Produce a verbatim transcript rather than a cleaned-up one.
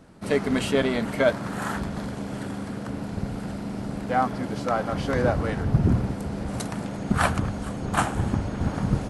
Take the machete and cut down through the side, and I'll show you that later.